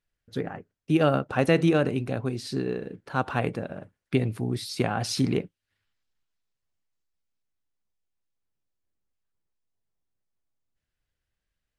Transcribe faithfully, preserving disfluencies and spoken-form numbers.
最爱。第二排在第二的应该会是他拍的蝙蝠侠系列。